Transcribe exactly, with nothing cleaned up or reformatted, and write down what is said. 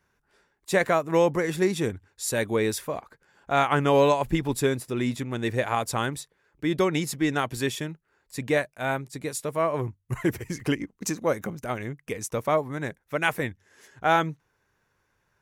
Check out the Royal British Legion. Segue as fuck. Uh, I know a lot of people turn to the Legion when they've hit hard times, but you don't need to be in that position to get um to get stuff out of them, right? Basically, which is what it comes down to, getting stuff out of them, innit? For nothing. Um,